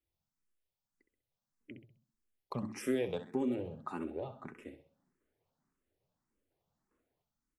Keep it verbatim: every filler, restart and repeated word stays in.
그럼 주에 몇 번을 가는 거야? 그렇게.